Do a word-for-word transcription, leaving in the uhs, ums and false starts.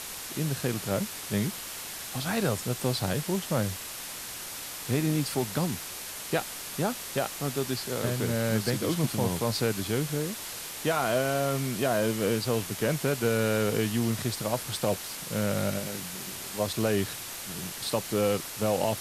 In de gele trui, denk ik. Was hij dat? Dat was hij, volgens mij. Reed hij niet voor Gan? Ja. Ja? Ja, nou, dat is... Uh, en uh, ik denk ook nog van Français de Zeuge. Ja, um, ja, zoals bekend, hè, de uh, Ewing gisteren afgestapt. Uh, was leeg. Stapte wel af